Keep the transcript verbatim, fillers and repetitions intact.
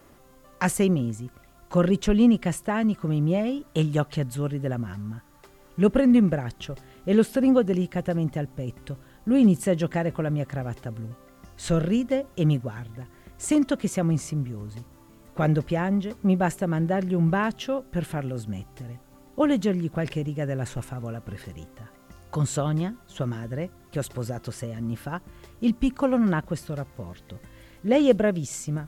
Ha sei mesi, con ricciolini castani come i miei e gli occhi azzurri della mamma. Lo prendo in braccio e lo stringo delicatamente al petto. Lui inizia a giocare con la mia cravatta blu. Sorride e mi guarda. Sento che siamo in simbiosi. Quando piange mi basta mandargli un bacio per farlo smettere o leggergli qualche riga della sua favola preferita. Con Sonia, sua madre, che ho sposato sei anni fa, il piccolo non ha questo rapporto. Lei è bravissima,